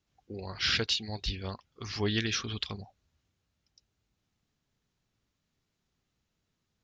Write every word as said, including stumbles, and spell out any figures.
ou un châtiment divin, voyez les choses autrement.